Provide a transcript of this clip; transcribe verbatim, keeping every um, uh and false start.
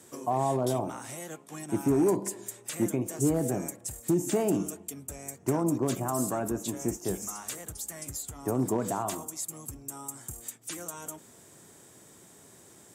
all alone. If you look, you can hear them. He's saying, don't go down, brothers and sisters. Don't go down.